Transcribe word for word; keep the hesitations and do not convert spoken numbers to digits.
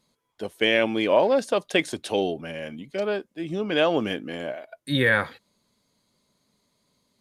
the family, all that stuff takes a toll, man. You gotta the human element, man. Yeah.